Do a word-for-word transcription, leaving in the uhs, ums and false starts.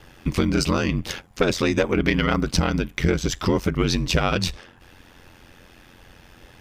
Flinders Lane. Firstly, that would have been around the time that Curtis Crawford was in charge.